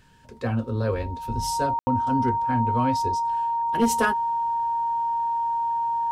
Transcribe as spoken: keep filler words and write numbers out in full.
but down at the low end for the sub one hundred pound devices. And it's down